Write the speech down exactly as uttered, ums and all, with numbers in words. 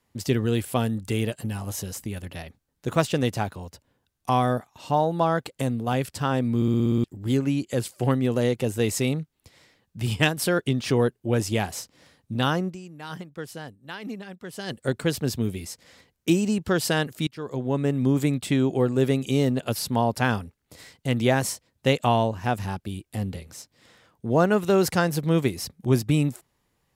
just did a really fun data analysis the other day. The question they tackled, are Hallmark and Lifetime movies really as formulaic as they seem? The answer, in short, was yes. ninety-nine percent, ninety-nine percent are Christmas movies. eighty percent feature a woman moving to or living in a small town. And yes, they all have happy endings. One of those kinds of movies was being